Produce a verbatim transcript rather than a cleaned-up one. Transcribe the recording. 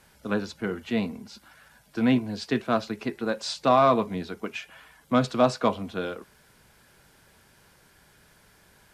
the latest pair of jeans. Dunedin has steadfastly kept to that style of music which most of us got into